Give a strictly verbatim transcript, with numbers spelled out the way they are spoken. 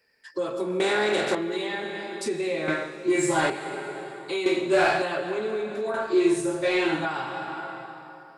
But from marrying it from there to there is like, and that, that winnowing fork is the fan of God.